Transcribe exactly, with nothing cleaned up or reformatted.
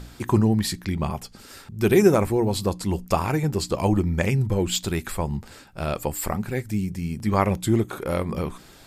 economische klimaat. De reden daarvoor was dat Lotharingen, dat is de oude mijnbouwstreek van, uh, van Frankrijk, die, die, die waren natuurlijk... Uh,